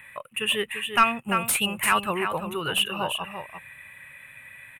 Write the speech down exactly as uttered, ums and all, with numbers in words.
就是当母亲她要投入工作的时候，